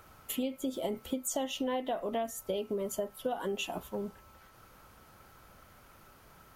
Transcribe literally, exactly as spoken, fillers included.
Empfiehlt sich ein Pizzaschneider oder Steakmesser zur Anschaffung?